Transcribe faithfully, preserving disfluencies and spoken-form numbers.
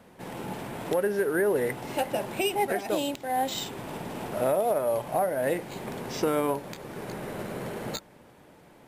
What is it really? That's a paintbrush. It's a paintbrush. Oh, alright. So...